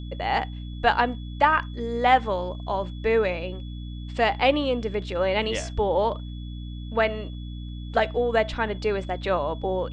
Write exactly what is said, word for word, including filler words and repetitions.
with it, but I'm that level of booing for any individual in any yeah. sport when like all they're trying to do is their job, or